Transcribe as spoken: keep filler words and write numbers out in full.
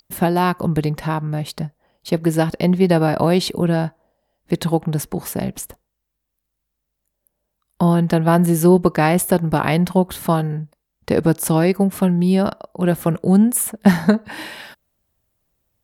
Verlag unbedingt haben möchte. Ich habe gesagt, entweder bei euch oder wir drucken das Buch selbst. Und dann waren sie so begeistert und beeindruckt von der Überzeugung von mir oder von uns,